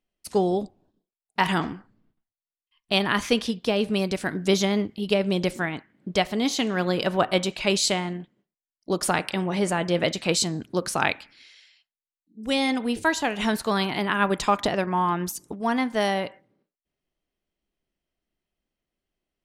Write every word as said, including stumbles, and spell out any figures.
school, at home. And I think he gave me a different vision. He gave me a different definition, really, of what education looks like and what his idea of education looks like. When we first started homeschooling and I would talk to other moms, one of the